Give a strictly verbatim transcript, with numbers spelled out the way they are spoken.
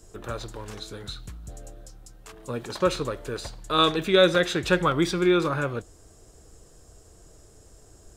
to pass up on these things. Like, especially like this. Um, if you guys actually check my recent videos, I have a